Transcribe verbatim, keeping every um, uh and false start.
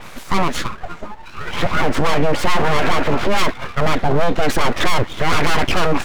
finished. It's working seven, I got some flat. I'm at the weakest I touch, so I gotta come